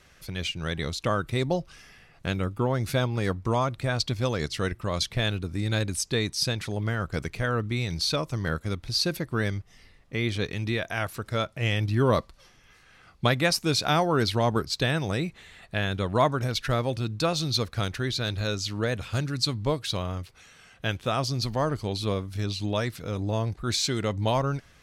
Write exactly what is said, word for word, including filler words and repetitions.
Definition Radio, Star Cable, and our growing family of broadcast affiliates right across Canada, the United States, Central America, the Caribbean, South America, the Pacific Rim, Asia, India, Africa, and Europe. My guest this hour is Robert Stanley, and uh, Robert has traveled to dozens of countries and has read hundreds of books of, and thousands of articles of his life-long pursuit of modern